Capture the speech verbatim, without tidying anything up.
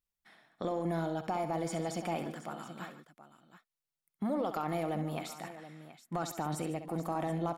Lounaalla, päivällisellä sekä iltapalalla. Mullakaan ei ole miestä. Vastaan sille, kun kaadan